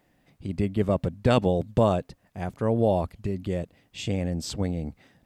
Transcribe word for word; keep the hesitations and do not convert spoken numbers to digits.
He did give up a double, but after a walk, did get Shannon swinging.